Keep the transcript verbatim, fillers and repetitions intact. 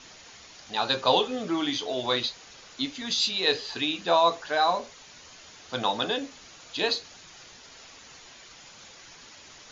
Now the golden rule is always, if you see a three dark cloud phenomenon, just